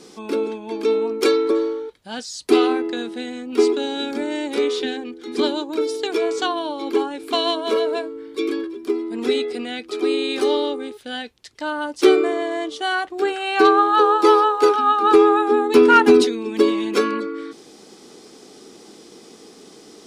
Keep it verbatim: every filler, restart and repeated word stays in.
A spark of inspiration flows through us all by far. When we connect, we all reflect God's image that we are. We gotta tune in.